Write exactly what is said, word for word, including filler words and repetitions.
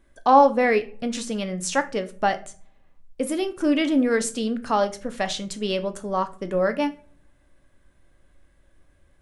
All very interesting and instructive, but is it included in your esteemed colleague's profession to be able to lock the door again?